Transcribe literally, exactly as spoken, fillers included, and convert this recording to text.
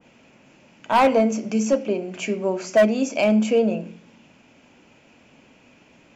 I learnt discipline through both studies and training.